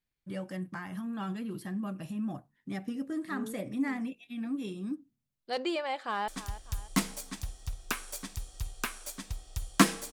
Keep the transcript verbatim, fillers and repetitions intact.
เดียวกันไปห้องนอนก็อยู่ชั้นบนไปให้หมดเนี่ยพี่ก็เพิ่งอืทำเสร็จไม่นานนี้มเองน้องหญิง แล้วดีไหมคะ